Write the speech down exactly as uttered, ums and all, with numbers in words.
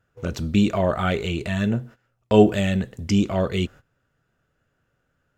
That's B R I A N O N D R A.